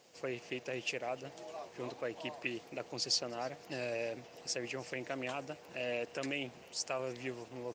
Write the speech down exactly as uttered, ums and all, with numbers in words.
Foi feita a retirada junto com a equipe da concessionária. É, essa vítima foi encaminhada. É, também estava vivo no